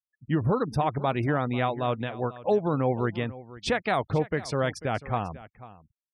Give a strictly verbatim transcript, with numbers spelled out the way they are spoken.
You've heard him talk about it here on the Out Loud Network over and over again. Check out Cofix R X dot com.